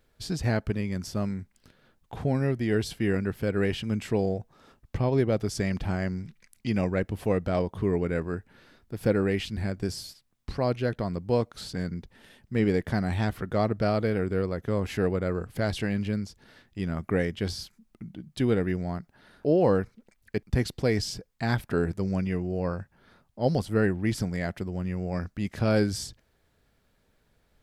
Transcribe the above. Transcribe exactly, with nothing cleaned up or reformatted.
This is happening in some corner of the Earth sphere under Federation control, probably about the same time, you know, right before Baoku or whatever. The Federation had this project on the books, and maybe they kind of half forgot about it, or they're like, oh, sure, whatever. Faster engines, you know, great. Just do whatever you want. Or it takes place after the One-Year War, almost very recently after the One-Year War, because